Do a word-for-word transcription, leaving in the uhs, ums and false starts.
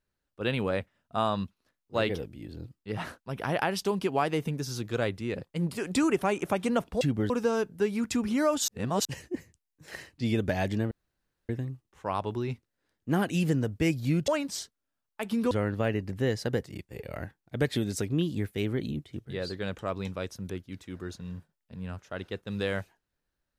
But anyway, um, like abuse it. Yeah, like I, I just don't get why they think this is a good idea. And dude, if I if I get enough points, go to the the YouTube Heroes. They must. Do you get a badge and everything? Probably. Not even the big YouTube points. I can go. Are invited to this? I bet you they are. I bet you it's like meet your favorite YouTubers. Yeah, they're gonna probably invite some big YouTubers and and you know try to get them there.